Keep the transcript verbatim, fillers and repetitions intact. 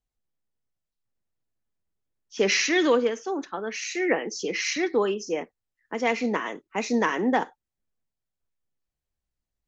写诗多些，宋朝的诗人写诗多一些，而且还是男，还是男的。